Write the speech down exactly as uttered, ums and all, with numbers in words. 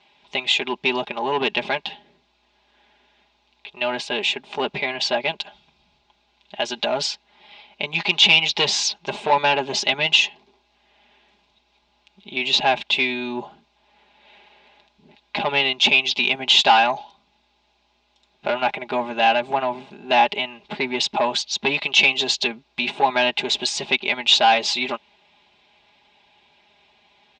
things should be looking a little bit different. You can notice that it should flip here in a second, as it does. And you can change this, the format of this image. You just have to come in and change the image style. But I'm not going to go over that. I've went over that in previous posts. But you can change this to be formatted to a specific image size, so you don't